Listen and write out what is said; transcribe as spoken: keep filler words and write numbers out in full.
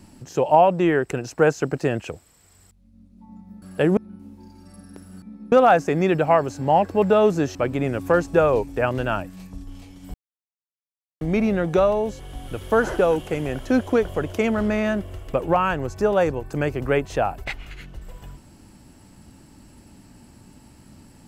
so all deer can express their potential. They realized they needed to harvest multiple doses by getting the first doe down the night. Meeting their goals, the first doe came in too quick for the cameraman, but Ryan was still able to make a great shot.